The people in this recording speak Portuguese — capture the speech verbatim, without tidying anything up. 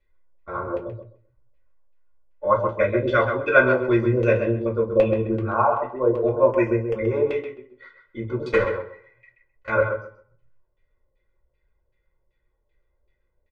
Ah, ótimo, que aí ele já cuida das minhas coisinhas ali enquanto eu como ele rápido, aí compra uma coisinha com ele e tudo certo. Cara,